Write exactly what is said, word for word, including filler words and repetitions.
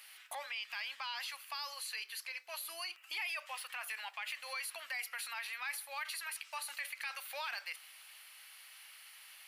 Comenta aí embaixo, fala os feitos que ele possui, e aí eu posso trazer uma parte dois com dez personagens mais fortes, mas que possam ter ficado fora desse.